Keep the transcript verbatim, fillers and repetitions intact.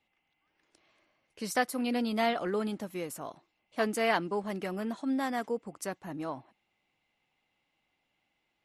기시다 총리는 이날 언론 인터뷰에서 현재의 안보 환경은 험난하고 복잡하며